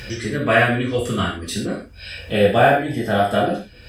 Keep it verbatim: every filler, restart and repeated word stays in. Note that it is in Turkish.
Türkiye'de Bayern Münih Hoffenheim maçında. E, Bayern Münih'li taraftarlar